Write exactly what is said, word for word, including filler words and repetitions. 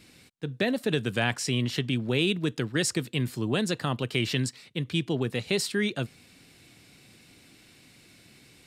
The benefit of the vaccine should be weighed with the risk of influenza complications in people with a history of